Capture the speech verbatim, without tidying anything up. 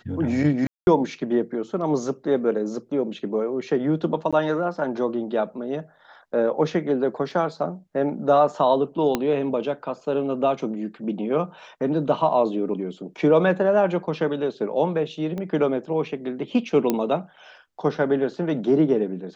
Yürüyormuş gibi yapıyorsun ama zıplıyor böyle zıplıyormuş gibi. O şey YouTube'a falan yazarsan jogging yapmayı e, o şekilde koşarsan hem daha sağlıklı oluyor hem bacak kaslarında daha çok yük biniyor hem de daha az yoruluyorsun. Kilometrelerce koşabilirsin. on beş yirmi kilometre o şekilde hiç yorulmadan koşabilirsin ve geri gelebilirsin.